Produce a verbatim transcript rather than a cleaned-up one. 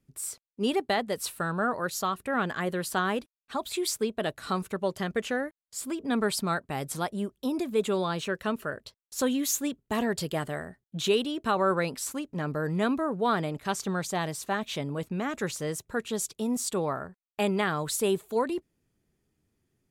Need a bed that's firmer or softer on either side? Helps you sleep at a comfortable temperature? Sleep Number smart beds let you individualize your comfort, so you sleep better together. J D Power ranks Sleep Number number one in customer satisfaction with mattresses purchased in-store. And now, save forty percent